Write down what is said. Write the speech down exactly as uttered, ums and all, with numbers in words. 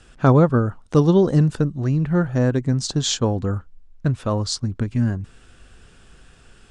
However, the little infant leaned her head against his shoulder and fell asleep again.